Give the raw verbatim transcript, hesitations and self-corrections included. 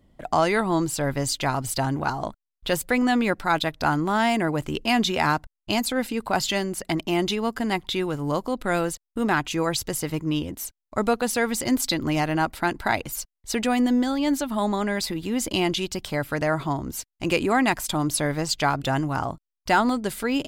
all your home service jobs done well. Just bring them your project online or with the Angie app, answer a few questions, and Angie will connect you with local pros who match your specific needs. Or book a service instantly at an upfront price. So join the millions of homeowners who use Angie to care for their homes and get your next home service job done well. Download the free